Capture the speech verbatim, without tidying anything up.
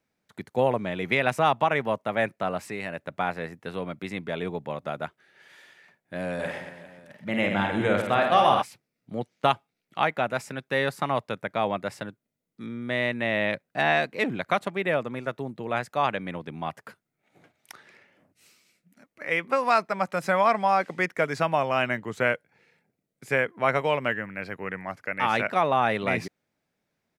kaksikymmentäkolme, eli vielä saa pari vuotta venttailla siihen, että pääsee sitten Suomen pisimpiä liukuportaita öö, menemään ylös tai alas. Mutta aikaa tässä nyt ei ole sanottu, että kauan tässä nyt menee. Ää, kyllä, katso videolta, miltä tuntuu lähes kahden minuutin matka. Ei välttämättä, se on varmaan aika pitkälti samanlainen kuin se, se vaikka kolmenkymmenen sekunnin matka. Niissä, aika lailla. Niissä,